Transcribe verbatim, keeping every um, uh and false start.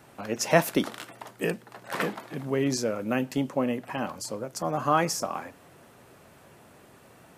Uh, it's hefty. It, it, it weighs uh, nineteen point eight pounds, so that's on the high side.